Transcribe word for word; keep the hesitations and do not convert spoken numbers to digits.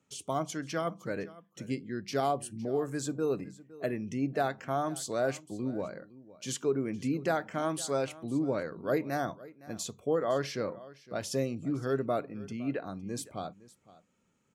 sponsored job credit to get your jobs more visibility at Indeed.com slash Blue Wire. Just go to Indeed.com slash Blue Wire right now and support our show by saying you heard about Indeed on this pod.